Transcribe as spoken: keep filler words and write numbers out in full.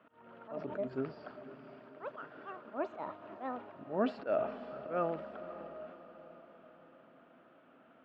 Puzzle pieces. More stuff. Well. More stuff. Well.